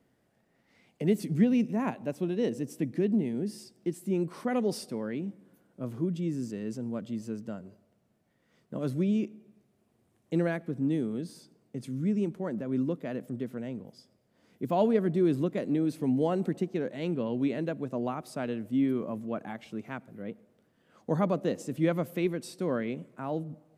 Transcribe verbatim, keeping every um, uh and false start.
And it's really that. That's what it is. It's the good news. It's the incredible story of who Jesus is and what Jesus has done. Now, as we interact with news, it's really important that we look at it from different angles. If all we ever do is look at news from one particular angle, we end up with a lopsided view of what actually happened, right? Or how about this? If you have a favorite story, I'll